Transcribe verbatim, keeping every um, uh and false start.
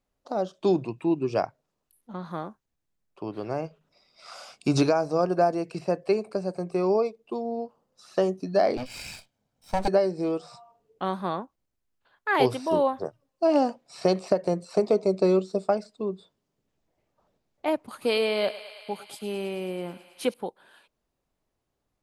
Tá, tudo, tudo já. Aham. Tudo, né? E de gasóleo daria aqui setenta, setenta e oito, cento e dez, cento e dez euros. Aham. Ah, é de boa. É, cento e setenta, cento e oitenta euros você faz tudo. É, porque, porque, tipo...